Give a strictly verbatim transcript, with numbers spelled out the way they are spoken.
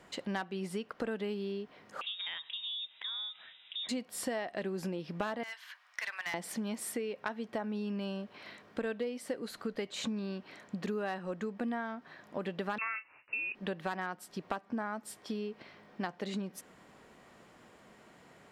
nabízí k prodeji žice různých barev, krmné směsi a vitamíny. Prodej se uskuteční druhého dubna od dvanácti do dvanácti patnácti na tržnici.